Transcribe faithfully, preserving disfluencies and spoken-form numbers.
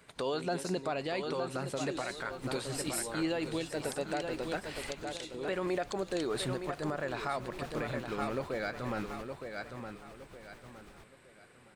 Todos lanzan de para allá y todos lanzan de para acá. Entonces es ida y vuelta, ta, ta, ta, ta, ta, ta. Pero mira, como te digo, es un deporte más relajado porque, por ejemplo, uno lo juega tomando, uno lo juega tomando, uno lo juega tomando.